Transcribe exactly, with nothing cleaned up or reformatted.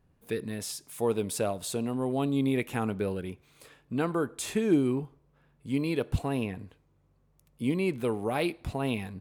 fitness for themselves. So number one, you need accountability. Number two, you need a plan. You need the right plan